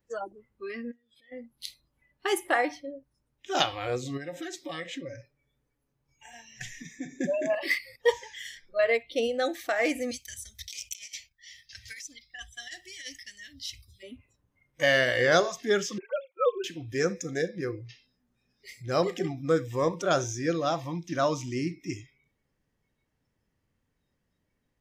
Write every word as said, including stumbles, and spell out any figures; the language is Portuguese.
Faz parte. Tá, mas a zoeira faz parte, ué. Agora, agora quem não faz imitação, porque é, a personificação é a Bianca, né? Do Chico Bento. É, ela personificação do Chico Bento, né, meu? Não, porque nós vamos trazer lá, vamos tirar os leites.